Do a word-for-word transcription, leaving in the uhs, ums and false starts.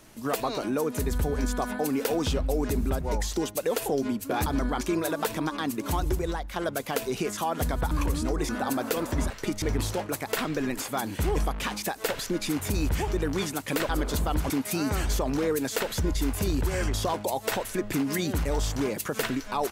Grab, I got loads of this potent stuff, only owes you old in blood. Extorts, but they'll fold me back. I'm a ram, game like the back of my hand. They can't do it like Caliber can. It hits hard like a backwards. Notice that I'm a don for these like pitch, make them stop like an ambulance van. If I catch that top snitching T, then the reason I can look amateurs fam on T. So I'm wearing a stop snitching T. So I've got a cop flipping re elsewhere, preferably out.